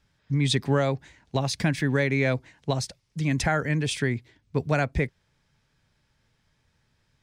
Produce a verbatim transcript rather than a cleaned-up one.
Music Row, lost country radio, lost the entire industry. But what I picked